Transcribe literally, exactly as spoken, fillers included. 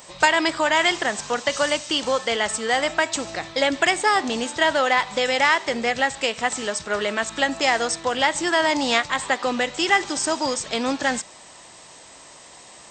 Para mejorar el transporte colectivo de la ciudad de Pachuca, la empresa administradora deberá atender las quejas y los problemas planteados por la ciudadanía hasta convertir al Tuzobús en un transporte